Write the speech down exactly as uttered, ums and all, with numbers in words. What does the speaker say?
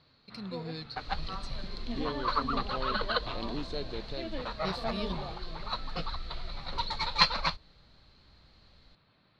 Gehüllt und erzählt. Wir frieren.